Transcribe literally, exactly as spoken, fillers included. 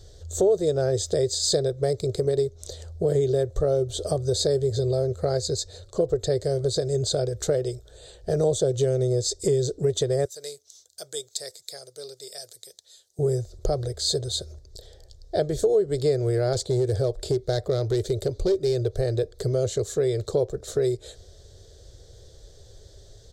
for the United States Senate Banking Committee, where he led probes of the savings and loan crisis, corporate takeovers, and insider trading. And also joining us is Richard Anthony, a big tech accountability advocate with Public Citizen. And before we begin, we are asking you to help keep Background Briefing completely independent, commercial-free, and corporate-free.